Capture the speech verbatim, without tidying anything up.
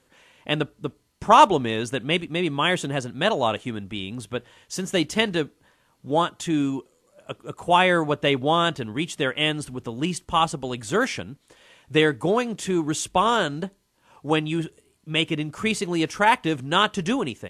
And the the problem is that maybe maybe Meyerson hasn't met a lot of human beings, but since they tend to want to acquire what they want and reach their ends with the least possible exertion, they're going to respond when you make it increasingly attractive not to do anything.